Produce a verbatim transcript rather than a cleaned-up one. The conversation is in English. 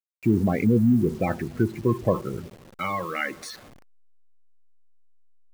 Here's my interview with Doctor Christopher Parker. All right.